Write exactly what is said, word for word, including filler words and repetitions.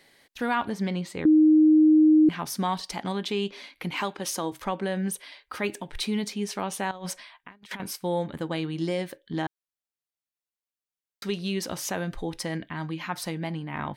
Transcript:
Throughout this mini-series, how smarter technology can help us solve problems, create opportunities for ourselves, and transform the way we live, learn. We use are so important, and we have so many now.